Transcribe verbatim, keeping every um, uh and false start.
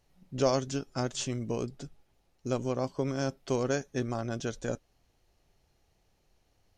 George Archainbaud lavorò come attore e manager teatrale.